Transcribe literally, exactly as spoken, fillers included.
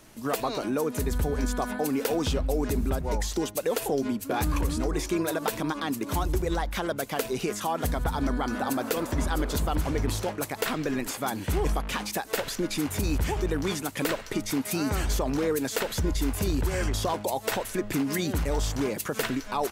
Grab, I got loads of this potent stuff, only owes you owed in blood. Extorts, but they'll fold me back. Know the scheme like the back of my hand. They can't do it like Caliber can. It hits hard like a bat, I'm a ram. That I'm a don for these amateurs, fam. I'll make them stop like an ambulance van. If I catch that top snitching T, they're the reason I cannot pitch in T. So I'm wearing a stop snitching T. So I've got a cop flipping re elsewhere, preferably out.